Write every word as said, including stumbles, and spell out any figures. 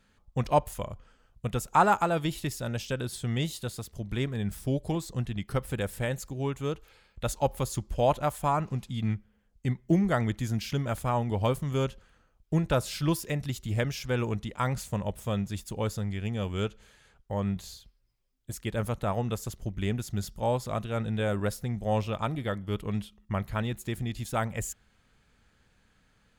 und Opfer. Und das aller, allerwichtigste an der Stelle ist für mich, dass das Problem in den Fokus und in die Köpfe der Fans geholt wird, dass Opfer Support erfahren und ihnen im Umgang mit diesen schlimmen Erfahrungen geholfen wird und dass schlussendlich die Hemmschwelle und die Angst von Opfern sich zu äußern geringer wird. Und es geht einfach darum, dass das Problem des Missbrauchs, Adrian, in der Wrestling-Branche angegangen wird und man kann jetzt definitiv sagen, es